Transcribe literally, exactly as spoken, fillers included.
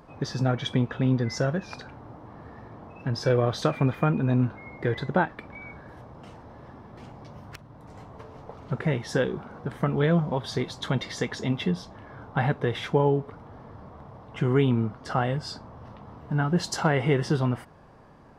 This has now just been cleaned and serviced, and so I'll start from the front and then go to the back. Okay, so the front wheel, obviously it's twenty-six inches. I had the Schwalbe Dream tyres, and now this tyre here, this is on the